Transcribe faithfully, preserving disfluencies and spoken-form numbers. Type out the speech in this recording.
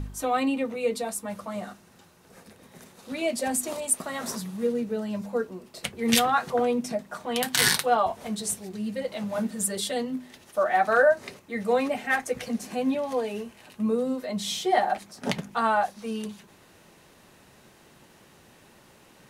So I need to readjust my clamp. Readjusting these clamps is really, really important. You're not going to clamp your quilt and just leave it in one position forever. You're going to have to continually move and shift uh, the